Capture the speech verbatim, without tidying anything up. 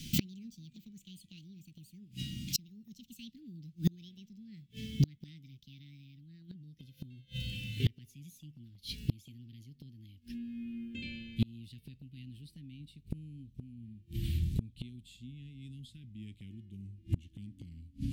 família não tinha. Eu fui buscar esse carinho, essa atenção. Eu, eu tive que sair pro mundo. Eu morei dentro de uma, de uma quadra que era, era uma, uma boca de fumo. Era quatrocentos e cinco Norte, conhecida no Brasil todo na época. E já fui acompanhando justamente com, com, com o que eu tinha e não sabia, que era o dom de cantar.